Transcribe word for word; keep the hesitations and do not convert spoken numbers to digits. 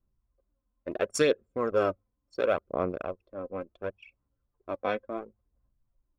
And that's it for the setup on the Avatar One Touch up icon.